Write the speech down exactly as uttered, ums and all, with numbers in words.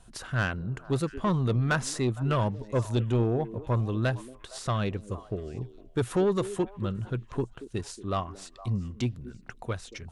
Its hand was upon the massive knob of the door upon the left side of the hall, before the footman had put this last indignant question.